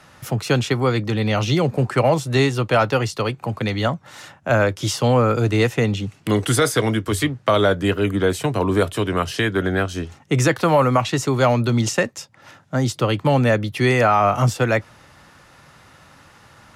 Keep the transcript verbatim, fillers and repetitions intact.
fonctionne chez vous avec de l'énergie en concurrence des opérateurs historiques qu'on connaît bien, euh, qui sont E D F et Engie. Donc tout ça, c'est rendu possible par la dérégulation, par l'ouverture du marché de l'énergie. Exactement, le marché s'est ouvert en deux mille sept. Hein, historiquement, on est habitué à un seul acteur